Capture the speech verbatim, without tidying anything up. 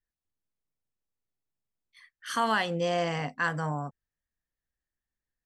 ハワイね、あの、